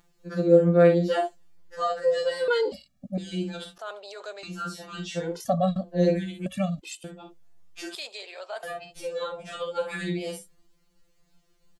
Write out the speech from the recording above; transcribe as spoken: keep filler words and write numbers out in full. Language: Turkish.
Takılıyorum böylece. Kalkınca da hemen YouTube'dan bir yoga meditasyonu açıyorum. Sabah e, günlük rutin olmuşturdum. Çok iyi geliyor zaten. Bittiğinden vücudumda böyle bir